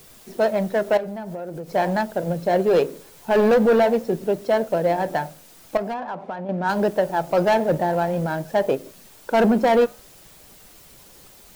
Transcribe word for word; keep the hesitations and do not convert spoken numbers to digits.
એન્ટરપ્રાઇઝના વર્ગ ચારના કર્મચારીઓએ હલ્લો બોલાવી સૂત્રોચ્ચાર કર્યા હતા. પગાર આપવાની માંગ તથા પગાર વધારવાની માંગ સાથે કર્મચારી